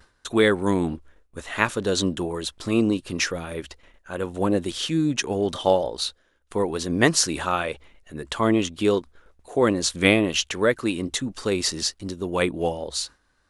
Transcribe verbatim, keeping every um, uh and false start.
square room with half a dozen doors plainly contrived out of one of the huge old halls, for it was immensely high, and the tarnished gilt cornice vanished directly in two places into the white walls.